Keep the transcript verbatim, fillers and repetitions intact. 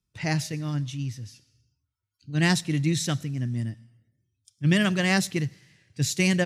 passing on Jesus. I'm going to ask you to do something in a minute. In a minute, I'm going to ask you to, to stand up.